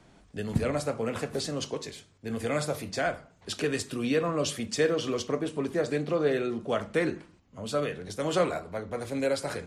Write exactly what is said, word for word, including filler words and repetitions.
Denunciaron hasta poner G P S en los coches. Denunciaron hasta fichar. Es que destruyeron los ficheros los propios policías dentro del cuartel. Vamos a ver, ¿de qué estamos hablando para, para defender a esta gente?